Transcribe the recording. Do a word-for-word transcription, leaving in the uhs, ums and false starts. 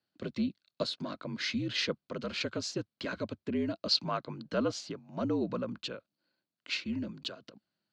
प्रति अस्माकं शीर्षप्रदर्शकस्य त्यागपत्रेण अस्माकं दलस्य मनोबलं च क्षीणं जातम्।